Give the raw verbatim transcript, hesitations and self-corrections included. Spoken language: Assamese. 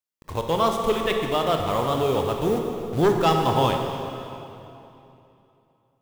ঘটনাস্থলীতে কিবা এটা ধাৰণা লৈ অহাটো মোৰ কাম নহয়।